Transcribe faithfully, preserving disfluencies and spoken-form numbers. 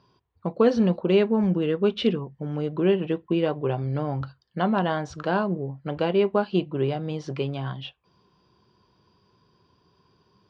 Okwezi nikureebwa omu bwire bw'ekiro omu iguru ririkwiragura munonga n'amaranzi gagwo nigareebwa ahaiguru y'amaizi g'enyanja.